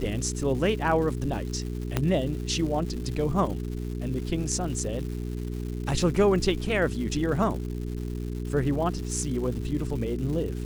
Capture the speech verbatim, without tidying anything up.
danced till a late hour of the night, and then she wanted to go home, and the king's son said, "I shall go and take care of you to your home," for he wanted to see where the beautiful maiden lived.